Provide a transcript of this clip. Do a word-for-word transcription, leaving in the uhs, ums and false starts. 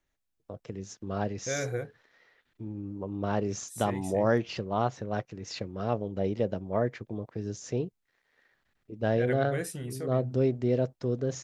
aqueles mares, Aham, hum, mares da sei, sei. morte lá, sei lá que eles chamavam, da Ilha da Morte, alguma coisa assim. E daí Era alguma na, coisa assim, isso eu na lembro. doideira toda